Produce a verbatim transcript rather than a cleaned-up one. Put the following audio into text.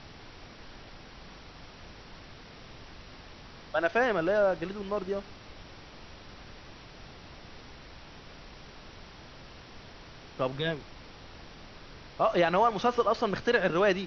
ما انا فاهم اللي هي جليد النار دي. اه طب جامد. اه يعني هو المسلسل اصلا مخترع الروايه دي.